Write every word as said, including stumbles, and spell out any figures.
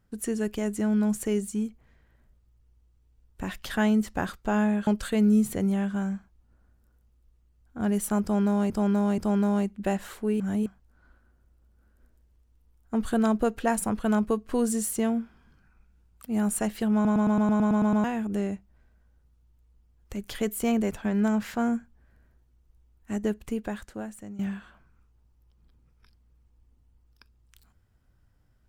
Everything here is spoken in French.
toutes ces occasions non saisies, par crainte, par peur, on te renie, Seigneur, en, en laissant ton nom et ton nom et ton nom être bafoué, hein, en prenant pas place, en prenant pas position et en s'affirmant de d'être chrétien, d'être un enfant adopté par toi, Seigneur.